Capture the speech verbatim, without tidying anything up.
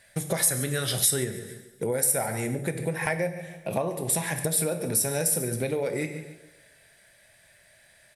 اشوفكم احسن مني انا شخصيا. هو لسه يعني ممكن تكون حاجه غلط وصح في نفس الوقت، بس انا لسه بالنسبه لي هو ايه،